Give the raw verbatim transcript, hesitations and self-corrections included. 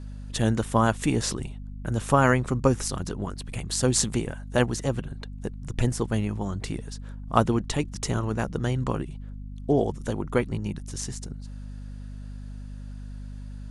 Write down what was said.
turned the fire fiercely, and the firing from both sides at once became so severe that it was evident that the Pennsylvania Volunteers either would take the town without the main body, or that they would greatly need its assistance.